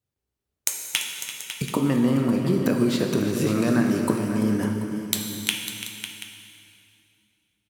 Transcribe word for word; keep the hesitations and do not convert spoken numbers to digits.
ikumi n'emwe giitaho ishatu nizingana na ikumi niina.